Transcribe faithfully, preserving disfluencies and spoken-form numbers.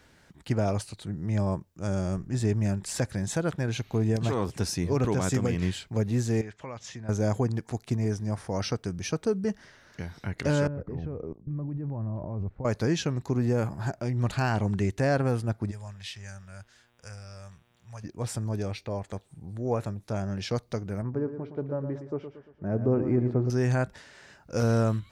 kiválasztod, hogy mi a, uh, izé, milyen szekrényt szeretnél, és akkor ugye meg, oda teszi, oda teszi vagy, én is. Vagy izé, falat színezel, hogy fog kinézni a fal, stb. stb. Ja, uh, és a, meg ugye van a, az a fajta is, amikor ugye úgymond három dé terveznek, ugye van is ilyen uh, Magy- azt hiszem magyar startup volt, amit talán el is adtak, de nem vagyok most ebben biztos, mert ebből írjuk az é há-t.